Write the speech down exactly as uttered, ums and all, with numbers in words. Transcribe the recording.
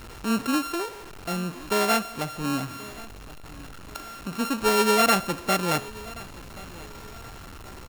incluso en todas las uñas. Incluso puede llegar a afectar la